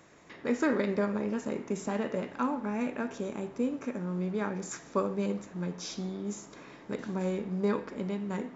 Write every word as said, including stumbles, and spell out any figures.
like so random like just like decided that alright okay I think uh maybe I'll just ferment my cheese like my milk and then like